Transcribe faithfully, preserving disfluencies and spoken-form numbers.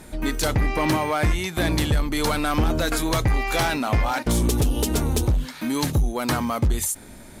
Nitakupa mawaidha niliambiwa na madha jua kukaa na watu. Miuku wana mabesi